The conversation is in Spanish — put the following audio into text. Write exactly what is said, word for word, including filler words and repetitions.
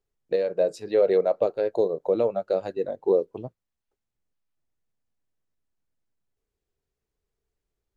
De verdad, se llevaría una paca de Coca-Cola, una caja llena de Coca-Cola.